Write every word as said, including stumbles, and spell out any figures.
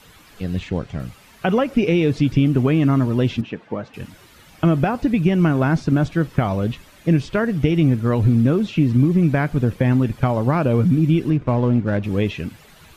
in the short term. I'd like the A O C team to weigh in on a relationship question. I'm about to begin my last semester of college and have started dating a girl who knows she's moving back with her family to Colorado immediately following graduation.